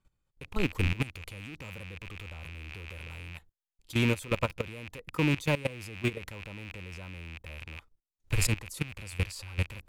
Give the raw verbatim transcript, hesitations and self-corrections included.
E poi in quel momento che aiuto avrebbe potuto darmi il Döderlein? Chino sulla partoriente, cominciai a eseguire cautamente l'esame interno. Presentazione trasversale tra